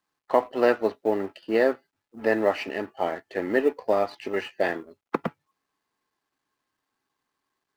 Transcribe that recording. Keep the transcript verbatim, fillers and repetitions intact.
Kopelev was born in Kiev, then Russian Empire, to a middle-class Jewish family.